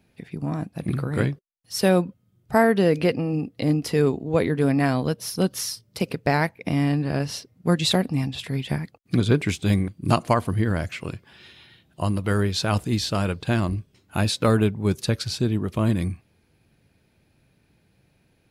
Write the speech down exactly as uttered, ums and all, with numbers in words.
if you want. That'd be great. great. So prior to getting into what you're doing now, let's let's take it back. And uh, where'd you start in the industry, Jack? It was interesting. Not far from here, actually, on the very southeast side of town. I started with Texas City Refining.